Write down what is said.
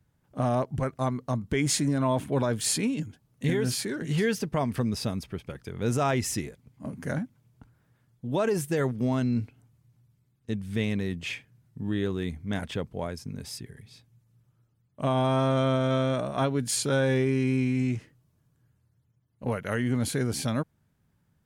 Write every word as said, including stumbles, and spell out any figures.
uh, but I'm I'm basing it off what I've seen in here's, the series. Here's the problem from the Suns' perspective, as I see it. Okay. What is their one advantage, really, matchup-wise in this series? Uh, I would say... What, are you going to say the center?